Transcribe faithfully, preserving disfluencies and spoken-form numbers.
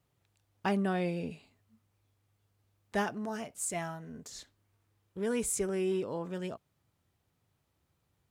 I know that might sound really silly or really